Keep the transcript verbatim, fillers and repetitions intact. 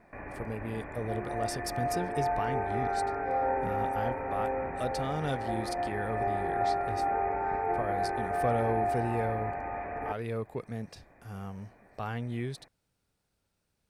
for maybe a little bit less expensive is buying used. Uh, I've bought a ton of used gear over the years, as far as, you know, photo, video, audio equipment. Um, buying used